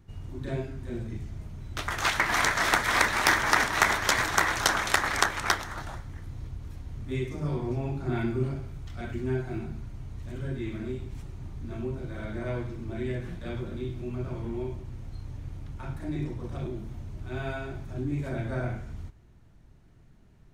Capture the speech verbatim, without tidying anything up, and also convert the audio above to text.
Gudang Galatit. Beekota Oromoo kanaan dura addunyaa kana irra deemanii namoota garaagaraa wajjin marii adda addaa godhanii uummata Oromoo akka inni tokko ta'u falmii garaagaraa